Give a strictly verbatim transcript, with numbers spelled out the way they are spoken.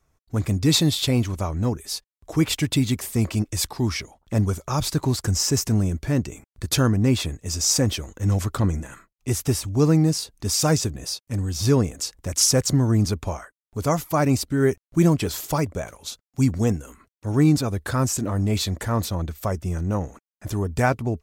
When conditions change without notice, quick strategic thinking is crucial. And with obstacles consistently impending, determination is essential in overcoming them. It's this willingness, decisiveness, and resilience that sets Marines apart. With our fighting spirit, we don't just fight battles, we win them. Marines are the constant our nation counts on to fight the unknown. And through adaptable